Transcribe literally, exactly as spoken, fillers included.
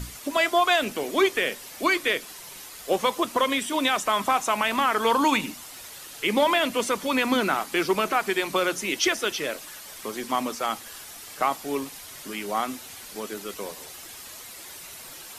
Cum e momentul? Uite, uite! O făcut promisiunea asta în fața mai marilor lui. E momentul să pune mâna pe jumătate de împărăție. Ce să cer? Și-a zis mama sa, capul lui Ioan Botezătorul.